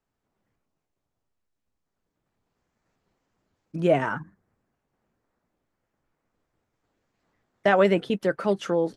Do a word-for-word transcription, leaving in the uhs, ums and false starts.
Yeah. That way they keep their cultural